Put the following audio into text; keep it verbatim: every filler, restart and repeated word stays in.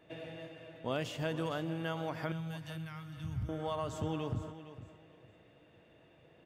وأشهد أن محمدًا عبده ورسوله